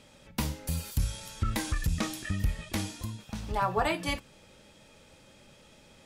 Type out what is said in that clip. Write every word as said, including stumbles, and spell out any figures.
Now what I did